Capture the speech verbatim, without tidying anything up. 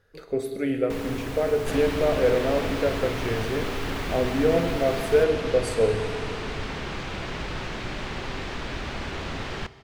Costruì la principale azienda aeronautica francese, Avions Marcel Dassault.